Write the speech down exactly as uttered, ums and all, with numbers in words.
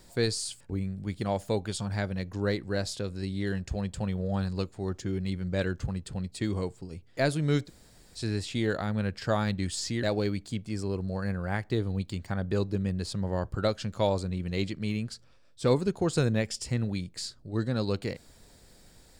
office. We, we can all focus on having a great rest of the year in twenty twenty-one and look forward to an even better twenty twenty-two, hopefully. As we move to this year, I'm going to try and do series. That way we keep these a little more interactive and we can kind of build them into some of our production calls and even agent meetings. So over the course of the next ten weeks, we're going to look at